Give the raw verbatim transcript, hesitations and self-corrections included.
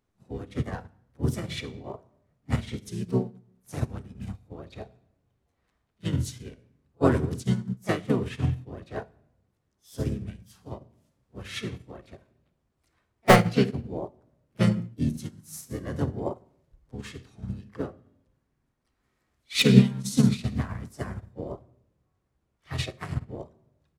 活着的不再是我，乃是基督在我里面活着，并且我如今在肉身活着，所以没错，我是活着。但这个我跟已经死了的我不是同一个，是因信神的儿子而活。他是爱我，